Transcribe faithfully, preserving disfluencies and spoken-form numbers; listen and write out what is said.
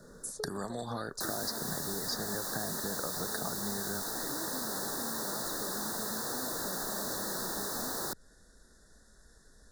The Rummel Hart Prize Committee is independent of the cognitive